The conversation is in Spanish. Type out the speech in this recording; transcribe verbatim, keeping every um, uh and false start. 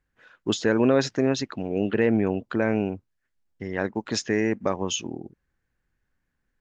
¿Usted alguna vez ha tenido así como un gremio, un clan, eh, algo que esté bajo su,